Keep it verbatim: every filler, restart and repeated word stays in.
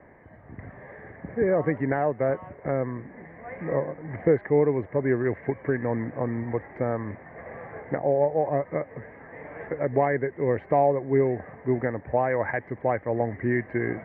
Yeah, I think you nailed that. Um, the first quarter was probably a real footprint on on what um, or, or a, a way that or a style that Will we were going to play or had to play for a long period to